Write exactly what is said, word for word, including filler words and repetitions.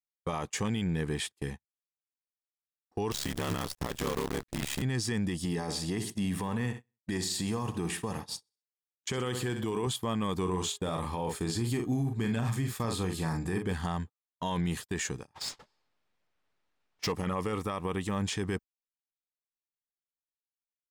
و چون این نوشت که پرسیدن از تجارب پیشین زندگی از یک دیوانه بسیار دشوار است، چرا که درست و نادرست در حافظه او به نحوی فزاینده به هم آمیخته شده است. شوپنهاور درباره آنچه به